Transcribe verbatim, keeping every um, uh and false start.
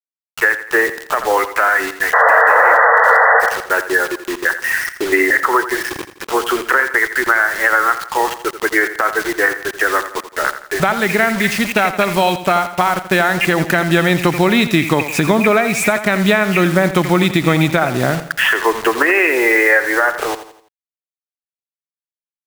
chieste stavolta in soldati della Repubblica. Quindi è come se fosse un trend che prima era nascosto e poi è diventato evidente e ci ha rafforzato. Dalle grandi città talvolta parte anche un cambiamento politico. Secondo lei sta cambiando il vento politico in Italia? Secondo me è arrivato